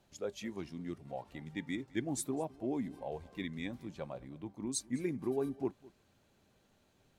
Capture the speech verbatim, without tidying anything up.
Legislativa Júnior Mock M D B demonstrou apoio ao requerimento de Amarildo Cruz e lembrou a importância